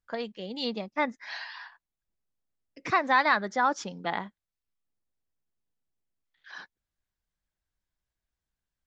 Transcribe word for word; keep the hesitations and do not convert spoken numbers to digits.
可以给你一点，看看咱俩的交情呗。